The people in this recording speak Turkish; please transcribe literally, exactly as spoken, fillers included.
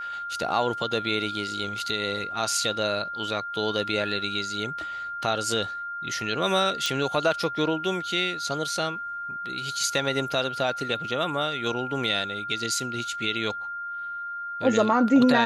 İşte Avrupa'da bir yeri gezeyim, işte Asya'da, Uzak Doğu'da bir yerleri gezeyim tarzı düşünüyorum ama şimdi o kadar çok yoruldum ki sanırsam hiç istemediğim tarz bir tatil yapacağım ama yoruldum yani. Gezesim de hiçbir yeri yok. O Öyle zaman otel